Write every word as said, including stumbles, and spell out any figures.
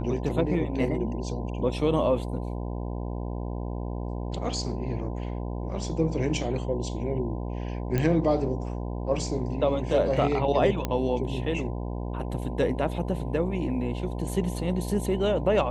كنت كان فاكر مين ان الدوري هي الانجليزي افضل؟ برشلونه وارسنال. ارسنال ايه يا راجل؟ ارسنال ده ما تراهنش عليه خالص من هنا ل- من هنا لبعد بكره. ارسنال طب دي انت فرقه طب هي هو كده ايوه هو مش تضمن حلو. برشلونه. حتى في الدوري انت عارف، حتى في الدوري ان شفت السيتي السنه دي، السيتي السنة دي ضايعه.